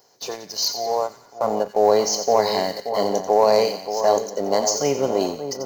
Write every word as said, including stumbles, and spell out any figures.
drew the sword from the boy's forehead, and the boy felt immensely relieved.